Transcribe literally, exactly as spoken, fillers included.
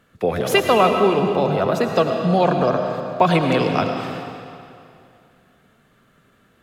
pohjalla. Sitten ollaan kuilun pohjalla. Sitten on Mordor pahimmillaan.